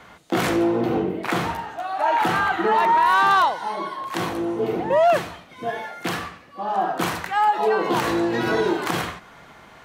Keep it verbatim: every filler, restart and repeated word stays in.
Go, Joe!